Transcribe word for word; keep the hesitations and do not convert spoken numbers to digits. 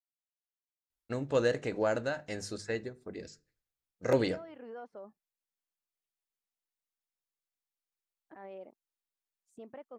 Un poder que guarda en su sello furioso. Rubio. Frío y ruidoso. A ver, siempre con